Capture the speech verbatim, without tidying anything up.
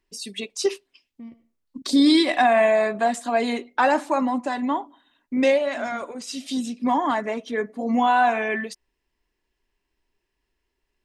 subjectif mmh. qui euh, va se travailler à la fois mentalement, mais euh, aussi physiquement, avec, pour moi, euh, le